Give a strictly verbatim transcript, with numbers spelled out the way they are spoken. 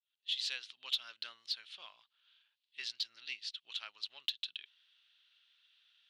She says that what I have done so far isn't in the least what I was wanted to do.